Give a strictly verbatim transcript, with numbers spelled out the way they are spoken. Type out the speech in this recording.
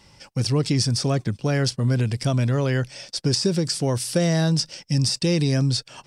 With rookies and selected players permitted to come in earlier, specifics for fans in stadiums